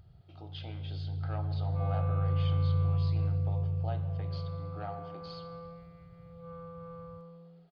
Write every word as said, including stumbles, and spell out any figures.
Changes in chromosomal aberrations were seen in both flight-fixed and ground-fixed